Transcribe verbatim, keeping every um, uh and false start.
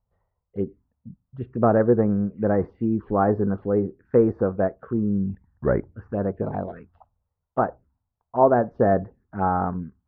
it just about everything that I see flies in the fla- face of that clean right. aesthetic that I like. But all that said, um,